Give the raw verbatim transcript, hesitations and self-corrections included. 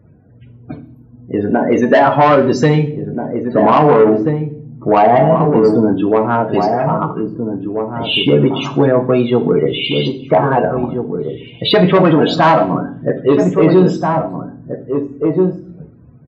Is it not? Is it that hard to sing? Is it not? Is it tomorrow? To sing? Glad is going to join us. Glad is going to join us. Chevy twelve ways over the stardom. Chevy twelve ways over the stardom. It's it's just stardom. It's it's just.